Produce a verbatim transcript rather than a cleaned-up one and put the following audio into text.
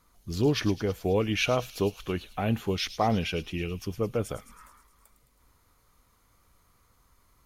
So schlug er vor, die Schafzucht durch Einfuhr spanischer Tiere zu verbessern.